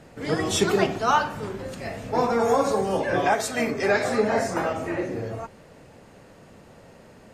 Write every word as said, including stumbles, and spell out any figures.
Really? It smells like dog food. That's good. Well, there was a little. It actually, it actually has some.